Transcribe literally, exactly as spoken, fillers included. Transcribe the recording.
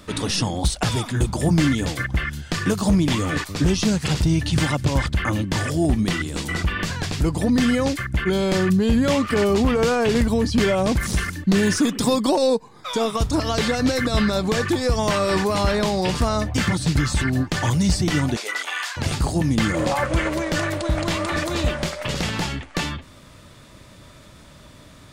Votre chance avec le gros million. Le gros million, le jeu à gratter qui vous rapporte un gros million. Le gros million ? Le million que... Oulala, il est gros celui-là, hein. Mais c'est trop gros. Ça rentrera jamais dans ma voiture, euh, voyons, enfin. Dépensez des sous en essayant de gagner des gros millions. Ah oui, oui, oui, oui, oui, oui, oui.